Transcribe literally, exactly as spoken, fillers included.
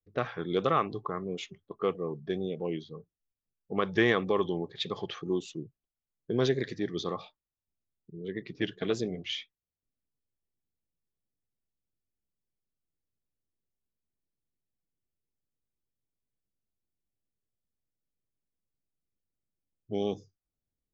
صح، الإدارة عندكم يا عم مش مستقرة والدنيا بايظة، وماديا برضه ما كانش باخد فلوس، و- في مشاكل كتير بصراحة. مشاكل كتير كان لازم يمشي. مم.